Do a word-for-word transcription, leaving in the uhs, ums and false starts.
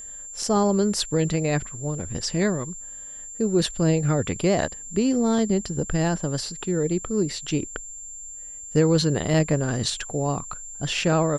Solomon, sprinting after one of his harem, who was playing hard to get, beelined into the path of a security police jeep. There was an agonized squawk, a shower